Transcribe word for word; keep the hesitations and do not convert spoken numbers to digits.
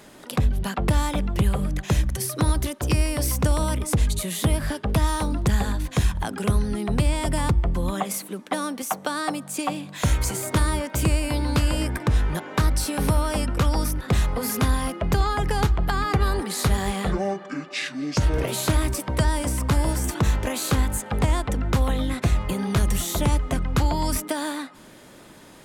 В бокале брют, кто смотрит ее сторис с чужих аккаунтов. Огромный мегаполис, влюблен без памяти. Все знают ее ник, но от чего ей грустно, узнает только бармен, мешая. Прощать это искусство, прощаться это больно, и на душе так пусто.